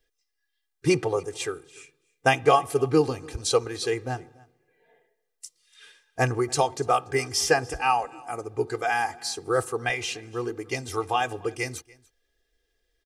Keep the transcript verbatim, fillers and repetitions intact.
People of the church. Thank God for the building. Can somebody say amen? And we talked about being sent out, out of the book of Acts. Reformation really begins, revival begins